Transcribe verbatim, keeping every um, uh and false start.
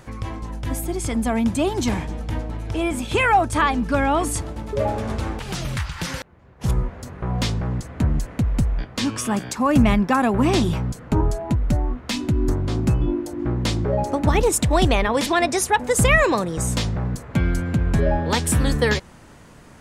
The citizens are in danger. It is hero time, girls! Looks like Toyman got away. But why does Toyman always want to disrupt the ceremonies? Lex Luthor